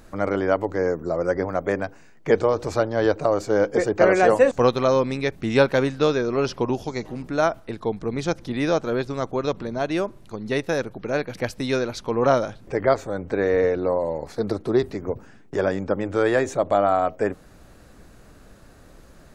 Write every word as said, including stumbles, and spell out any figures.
Una realidad, porque la verdad que es una pena que todos estos años haya estado ese, esa instalación. Por otro lado, Domínguez pidió al Cabildo de Dolores Corujo que cumpla el compromiso adquirido a través de un acuerdo plenario con Yaiza de recuperar el Castillo de las Coloradas. En este caso, entre los centros turísticos y el Ayuntamiento de Yaiza para ter